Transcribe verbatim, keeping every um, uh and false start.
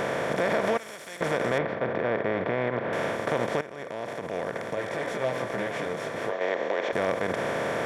they have one of the things that makes a, a game completely off the board, like takes it off the predictions frame, which, you know, and